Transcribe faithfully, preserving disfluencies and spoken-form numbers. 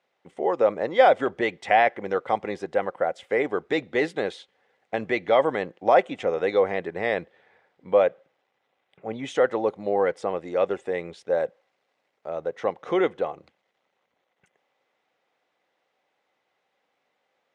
for them. And yeah, if you're big tech, I mean, there are companies that Democrats favor. Big business and big government like each other. They go hand in hand. But when you start to look more at some of the other things that uh, that Trump could have done,